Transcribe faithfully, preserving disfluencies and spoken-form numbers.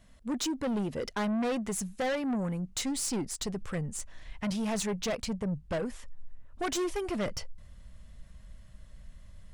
Would you believe it? I made this very morning two suits to the prince, and he has rejected them both. What do you think of it?"